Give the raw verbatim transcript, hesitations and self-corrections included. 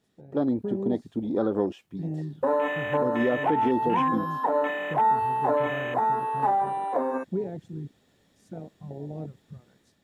planning to connect it to the L F O speed, or the arpeggiator speed. We actually sell a lot of products.